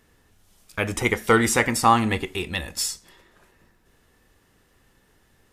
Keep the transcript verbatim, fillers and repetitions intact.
I had to take a thirty second song and make it eight minutes.